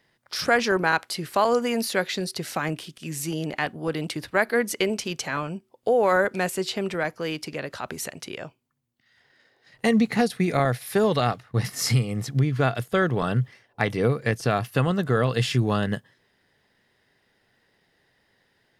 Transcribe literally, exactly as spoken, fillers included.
treasure map to follow the instructions to find Kiki's zine at Wooden Tooth Records in T-Town, or message him directly to get a copy sent to you. And because we are filled up with zines, we've got a third one. I do. It's uh, Film on the Girl, issue one.